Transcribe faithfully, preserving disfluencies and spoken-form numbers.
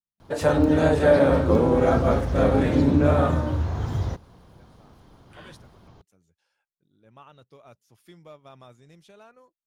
चंद्र जय गौर भक्तवृंद. למען הצופים והמאזינים שלנו.